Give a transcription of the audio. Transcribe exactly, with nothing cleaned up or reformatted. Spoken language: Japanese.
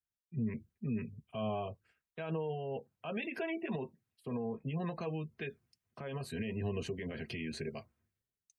うん、うん。ああ、であの、アメリカにいても、その、日本の株って買えますよね。日本の証券会社経由すれば。